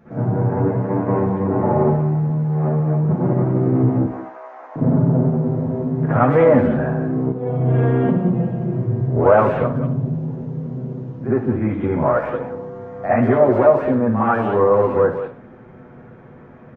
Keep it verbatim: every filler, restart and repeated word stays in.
Come in. Welcome. This is E G Marshall, and you're welcome in my world where